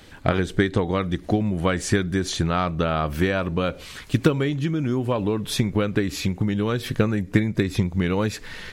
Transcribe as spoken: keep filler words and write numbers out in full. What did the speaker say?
a respeito agora de como vai ser destinada a verba, que também diminuiu o valor dos cinquenta e cinco milhões, ficando em trinta e cinco milhões,